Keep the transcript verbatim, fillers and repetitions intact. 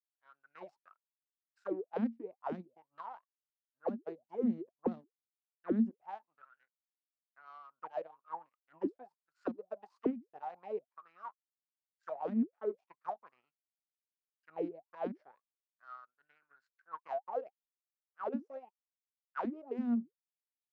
on the newsstand. So actually, I did not. What I did, well, there is a patent on it, uh, but I don't own it. And this was some of the mistakes that I made coming up. So I approached the company to manufacture it. Um, the name was Torque Alcoa. I was like, I didn't have